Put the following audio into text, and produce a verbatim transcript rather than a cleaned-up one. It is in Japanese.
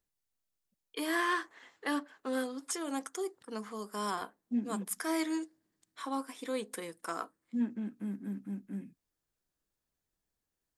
いや、いや、まあ、もちろんなんかトイックの方が、まあ、うんうん。使える幅が広いというか、うんうんうんうんうんうん。